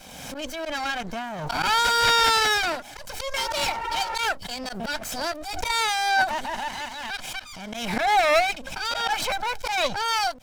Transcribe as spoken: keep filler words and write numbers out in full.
We're doing a lot of dough. Oh! That's a female deer! I know! And the bucks love the dough! And they heard... Oh, it's your birthday! Oh!